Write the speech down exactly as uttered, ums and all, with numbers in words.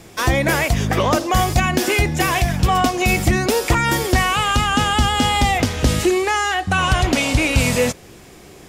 ไอ้นายโปรดมองกันที่ใจมองให้ถึงข้างในถึงหน้าตาไม่ดี